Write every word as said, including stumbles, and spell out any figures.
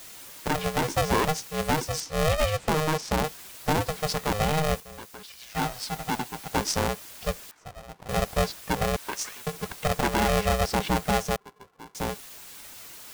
para diversas áreas, diversos níveis de formação, tanto curso acadêmico, na parte de geração da computação, que eu posso também fazer, quem trabalha já você já faz